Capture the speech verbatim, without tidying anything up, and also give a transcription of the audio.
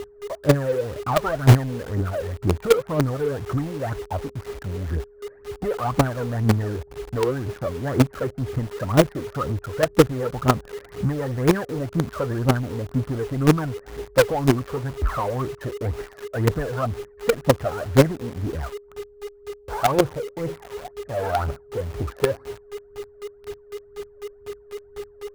øh, arbejder han, eller er direktør for noget, der hedder Green Lab oppe i Skive. Det arbejder man med noget, som jeg ikke rigtig kendte så meget til, før vi tog fat på det her program, med at lave energi fra vedvarende energikilder. Det er noget, man, der går en udtryk af Power to X. Og jeg bad ham selv forklare, hvad det egentlig er. Power to X er en proces,